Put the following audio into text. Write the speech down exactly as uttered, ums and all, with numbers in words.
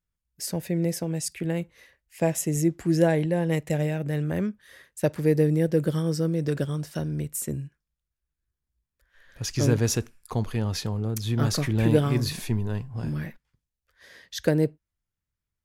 son féminin, son masculin, faire ces épousailles-là à l'intérieur d'elle-même, ça pouvait devenir de grands hommes et de grandes femmes médecines. Parce qu'ils Donc, avaient cette compréhension-là du masculin et du féminin. Ouais. Ouais. Je connais